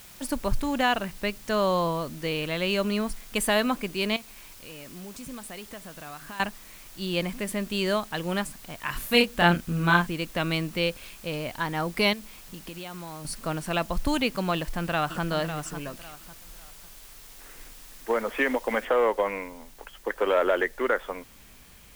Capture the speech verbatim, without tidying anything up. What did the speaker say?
su postura respecto de la ley ómnibus, que sabemos que tiene eh, muchísimas aristas a trabajar, y en este sentido algunas eh, afectan más directamente eh, a Neuquén, y queríamos conocer la postura y cómo lo están trabajando desde trabajando, su bloque. Bueno, sí, hemos comenzado con, por supuesto, la, la lectura. Son